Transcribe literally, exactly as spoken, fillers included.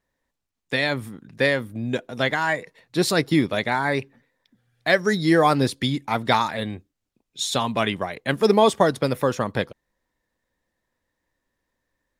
They have, they have, no, like I, just like you, like I, every year on this beat, I've gotten somebody right. And for the most part, it's been the first round pick.